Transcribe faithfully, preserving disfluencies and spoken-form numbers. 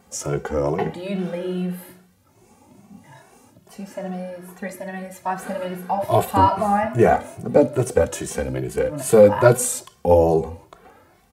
So curly. Do you leave two centimetres, three centimetres, five centimetres off, off the part the, line? Yeah, about, that's about two centimetres there. So wow. That's all